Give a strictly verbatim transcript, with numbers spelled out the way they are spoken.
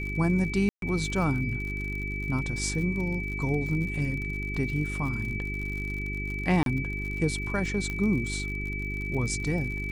When the deed was done, not a single golden egg did he find, and his precious goose was dead.